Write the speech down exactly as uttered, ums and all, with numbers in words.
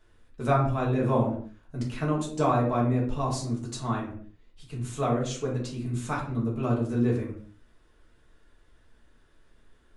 The vampire live on, and cannot die by mere passing of the time. He can flourish when that he can fatten on the blood of the living.